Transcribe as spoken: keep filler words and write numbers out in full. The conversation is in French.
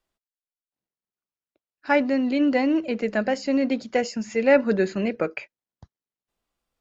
Hayden Linden était un passionné d'équitation célèbre de son époque.